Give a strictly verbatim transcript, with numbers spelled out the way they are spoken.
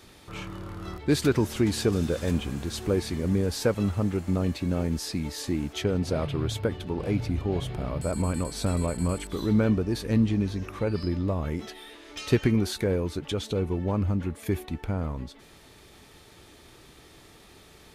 This little three-cylinder engine, displacing a mere seven hundred ninety-nine c c, churns out a respectable eighty horsepower. That might not sound like much, but remember, this engine is incredibly light, tipping the scales at just over one hundred fifty pounds.